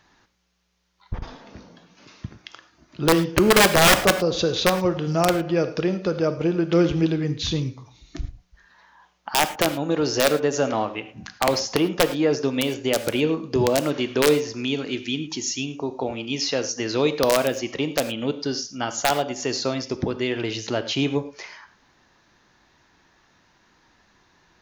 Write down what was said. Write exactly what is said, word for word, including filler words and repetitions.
Leitura da ata da sessão ordinária dia trinta de abril de dois mil e vinte e cinco. Ata número zero dezenove. Aos trinta dias do mês de abril do ano de dois mil e vinte e cinco, com início às dezoito horas e trinta minutos, na sala de sessões do Poder Legislativo,